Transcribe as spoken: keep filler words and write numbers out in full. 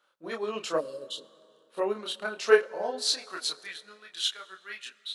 We will try also, for we must penetrate all secrets of these newly discovered regions,